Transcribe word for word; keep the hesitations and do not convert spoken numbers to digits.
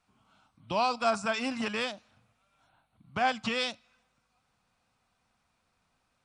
Doğalgazla ilgili belki